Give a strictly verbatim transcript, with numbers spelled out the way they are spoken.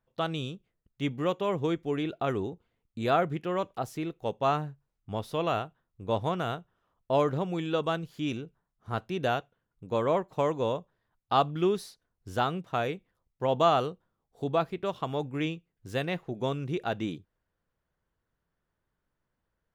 ৰপ্তানি তীব্ৰতৰ হৈ পৰিল আৰু ইয়াৰ ভিতৰত আছিল কপাহ, মছলা, গহণা, অৰ্ধমূল্যবান শিল, হাতীদাঁত, গঁড়ৰ খৰ্গ, আবলুচ, জাংফাই, প্ৰবাল, সুবাসিত সামগ্ৰী যেনে সুগন্ধি আদি।